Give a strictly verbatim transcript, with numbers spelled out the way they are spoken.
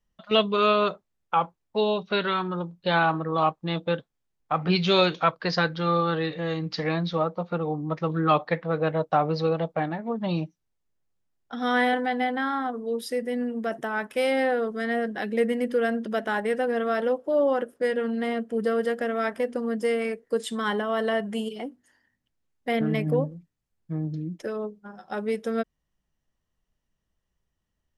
मतलब अ, आपको फिर अ, मतलब क्या, मतलब आपने फिर अभी जो आपके साथ जो इंसिडेंस हुआ, तो फिर वो मतलब लॉकेट वगैरह ताबीज वगैरह पहना है, वो नहीं? हाँ यार, मैंने ना वो उसी दिन बता के, मैंने अगले दिन ही तुरंत बता दिया था घर वालों को, और फिर उनने पूजा वूजा करवा के तो मुझे कुछ माला वाला दी है हम्म पहनने को। हम्म हम्म हम्म। तो अभी तो मैं